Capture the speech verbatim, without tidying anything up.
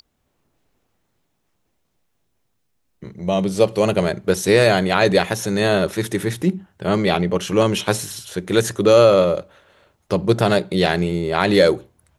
ما بالظبط، وانا كمان. بس هي يعني عادي، احس ان هي خمسين خمسين. تمام يعني برشلونة مش حاسس في الكلاسيكو ده طبتها انا يعني عالية قوي.